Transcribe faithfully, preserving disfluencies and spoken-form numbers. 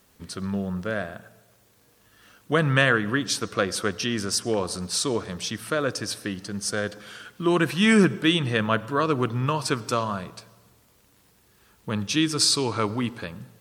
to mourn there. When Mary reached the place where Jesus was and saw him, she fell at his feet and said, "Lord, if you had been here, my brother would not have died." When Jesus saw her weeping,